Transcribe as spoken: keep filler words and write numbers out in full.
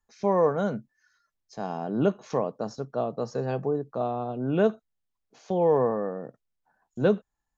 for는 자, look for 어디다 쓸까? 어디다 써야 잘 보일까? look for look